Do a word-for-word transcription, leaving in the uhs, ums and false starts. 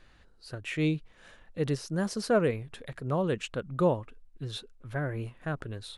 Said she, "It is necessary to acknowledge that God is very happiness."